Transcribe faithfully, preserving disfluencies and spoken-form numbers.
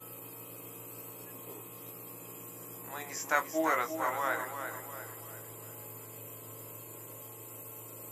Мы не с тобой разговариваем.